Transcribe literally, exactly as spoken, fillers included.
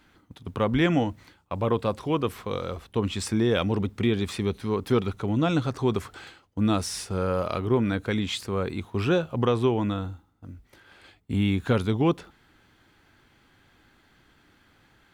вот эту проблему оборота отходов, в том числе, а может быть прежде всего твердых коммунальных отходов. У нас огромное количество их уже образовано, и каждый год